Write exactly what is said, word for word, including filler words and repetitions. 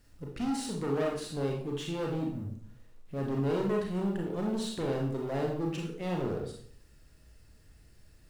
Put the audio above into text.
A piece of the white snake which he had eaten had enabled him to understand the language of animals.